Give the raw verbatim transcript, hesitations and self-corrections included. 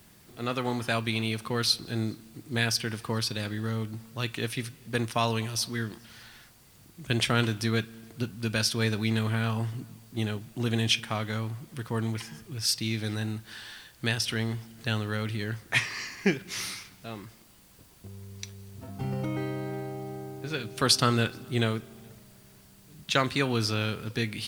Another one with Albini, of course, and mastered, of course, at Abbey Road. Like, if you've been following us, we've been trying to do it the, the best way that we know how. You know, living in Chicago, recording with, with Steve, and then mastering down the road here. um, this is the first time that, you know, John Peel was a, a big